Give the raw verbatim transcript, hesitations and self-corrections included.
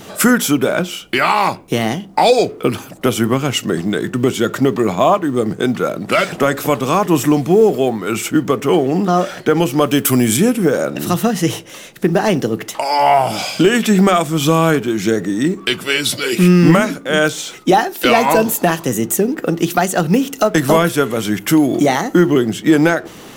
Fühlst du das? Ja. Ja? Au. Das überrascht mich nicht. Du bist ja knüppelhart überm Hintern. Das? Dein Quadratus lumborum ist hyperton. Frau Der muss mal detonisiert werden. Frau Voss, ich, ich bin beeindruckt. Oh. Leg dich mal auf die Seite, Jackie. Ich weiß nicht. Hm. Mach es. Ja, vielleicht ja. sonst nach der Sitzung. Und ich weiß auch nicht, ob... Ich ob weiß ja, was ich tue. Ja? Übrigens, ihr Nacken.